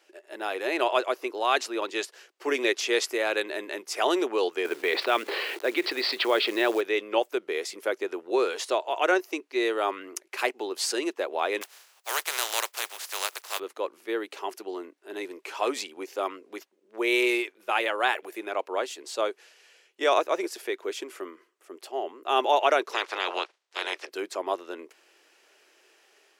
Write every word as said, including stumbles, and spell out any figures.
an eighteen. I, I think largely on just putting their chest out and, and, and telling the world they're the best. Um, they get to this situation now where they're not the best. In fact, they're the worst. I, I don't think they're um, capable of seeing it that way. And I reckon a lot of people still at the club have got very comfortable and, and even cosy with um with where they are at within that operation. So, yeah, I, I think it's a fair question from, from Tom. Um, I, I don't claim to know what they need to do, Tom, other than